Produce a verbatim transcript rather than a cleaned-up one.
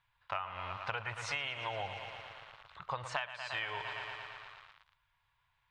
там традиційну концепцію